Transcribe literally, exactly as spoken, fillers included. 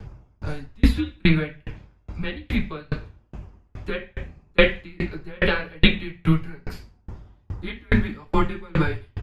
Uh, this will prevent many people that that that are addicted to drugs. It will be affordable by